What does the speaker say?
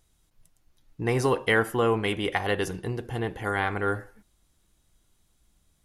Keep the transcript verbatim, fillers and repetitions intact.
Nasal airflow may be added as an independent parameter.